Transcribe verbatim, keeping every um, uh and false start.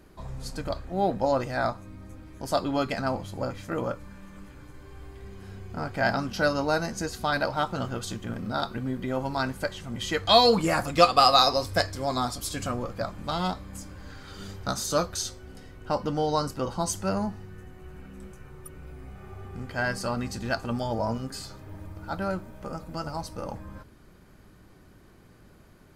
Still got... Whoa, bloody hell. Looks like we were getting our way through it. Okay, on the trail of the Lennox, find out what happened. I'll still doing that. Remove the overmind infection from your ship. Oh, yeah, I forgot about that. That was effective one night. I'm still trying to work out that. That sucks. Help the Morlongs build a hospital. Okay, so I need to do that for the Morlongs. How do I build a hospital?